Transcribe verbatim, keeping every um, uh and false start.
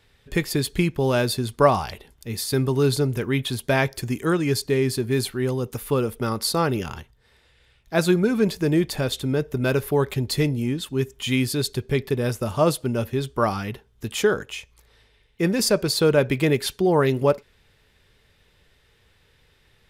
picks his people as his bride, a symbolism that reaches back to the earliest days of Israel at the foot of Mount Sinai. As we move into the New Testament, the metaphor continues with Jesus depicted as the husband of his bride, the church. In this episode, I begin exploring what